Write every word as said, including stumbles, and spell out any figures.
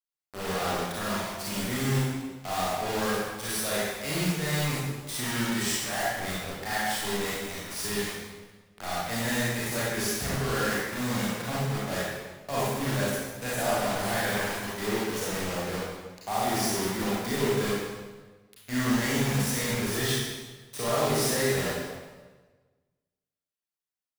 or uh, turn off the T V, uh, or just like anything to distract me from actually making a decision. Uh, and then it's like this temporary feeling of comfort, like, oh, dude, that's, that's out of my mind, I don't have to deal with this anymore. But obviously, if you don't deal with it, you remain in the same position. So I always say that